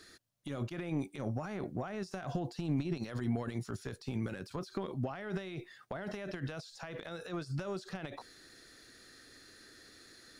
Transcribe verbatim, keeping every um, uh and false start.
you know, getting, you know, why, why is that whole team meeting every morning for fifteen minutes? What's going, why are they, why aren't they at their desks typing? It was those kind of